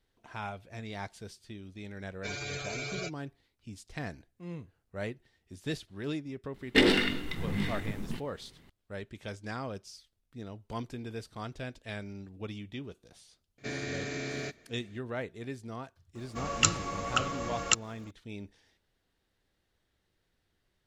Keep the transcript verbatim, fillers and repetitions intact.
have any access to the internet or anything like that. And keep in mind, he's ten, mm. right? Is this really the appropriate time to put our hand is forced, right? Because now it's, you know, bumped into this content, and what do you do with this? Right? It, you're right. It is not. It is not easy. How do you walk the line between